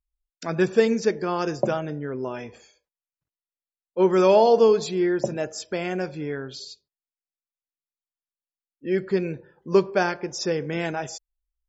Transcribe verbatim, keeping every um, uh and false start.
on the things that God has done in your life over all those years and that span of years, you can look back and say, man, I